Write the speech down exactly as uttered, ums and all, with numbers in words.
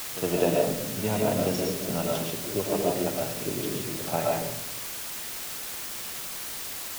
Präsident, wir haben eine Architekturfabrik abgelegt.